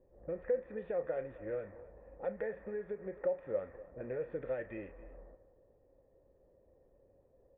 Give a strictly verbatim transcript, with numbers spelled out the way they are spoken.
Sonst könntest du mich auch gar nicht hören. Am besten ist es mit Kopfhörern, dann hörst du drei D.